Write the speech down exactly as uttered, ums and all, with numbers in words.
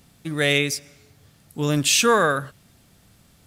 raise will ensure